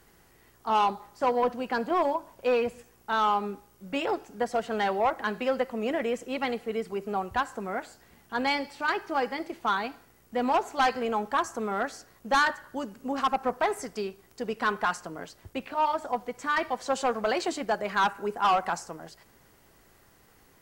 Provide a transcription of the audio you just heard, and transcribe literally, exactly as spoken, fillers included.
Um, so what we can do is um, build the social network and build the communities, even if it is with non-customers, and then try to identify the most likely non-customers that would, would have a propensity to become customers because of the type of social relationship that they have with our customers.